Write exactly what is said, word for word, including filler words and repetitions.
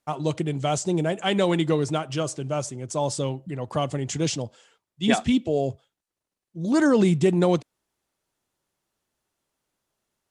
look at investing. And I, I know Indigo is not just investing. It's also, you know, crowdfunding traditional. These yeah. people literally didn't know what